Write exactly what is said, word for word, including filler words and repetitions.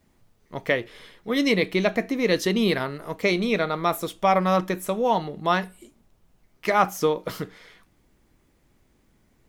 Ok, voglio dire che la cattiveria c'è in Iran. Ok, in Iran ammazza, sparano ad altezza uomo, ma cazzo